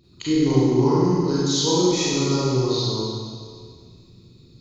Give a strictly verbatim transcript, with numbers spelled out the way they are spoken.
Kiwnął głową, lecz słowem się nadal nie ozwał.